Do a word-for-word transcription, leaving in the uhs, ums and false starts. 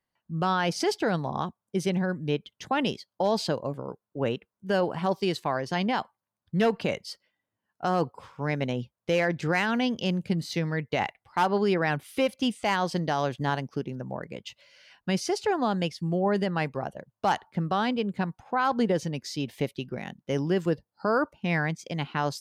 My sister-in-law is in her mid-twenties, also overweight, though healthy as far as I know. No kids. Oh, criminy. They are drowning in consumer debt, probably around fifty thousand dollars, not including the mortgage. My sister-in-law makes more than my brother, but combined income probably doesn't exceed fifty grand. They live with her parents in a house